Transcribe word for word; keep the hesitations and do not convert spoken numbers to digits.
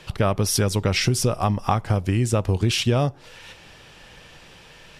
gab es ja sogar Schüsse am A K W Saporischschja.